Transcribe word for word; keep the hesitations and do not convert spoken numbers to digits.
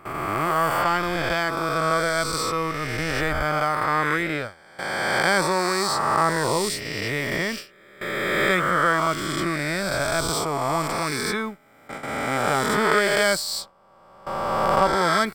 We are finally back with another episode of D J Pen dot com Radio. As always, I'm your host, D J Pen. Thank you very much for tuning in to episode one twenty-two. We've got two great guests, a couple of links